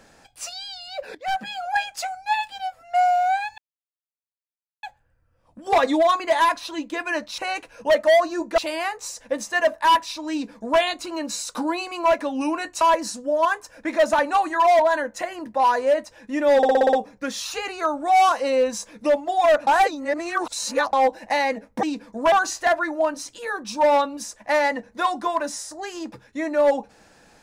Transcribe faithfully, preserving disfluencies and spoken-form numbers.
T, you're being way too negative, man! What, you want me to actually give it a chick like all you got chance instead of actually ranting and screaming like a lunatic want? Because I know you're all entertained by it. You know, the shittier Raw is, the more I and burst everyone's eardrums and they'll go to sleep, you know,